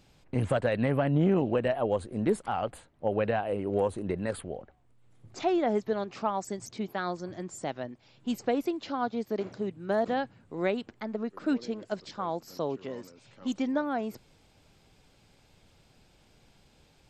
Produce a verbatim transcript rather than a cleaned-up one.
In fact, I never knew whether I was in this art or whether I was in the next world. Taylor has been on trial since two thousand seven. He's facing charges that include murder, rape, and the recruiting of child soldiers. He denies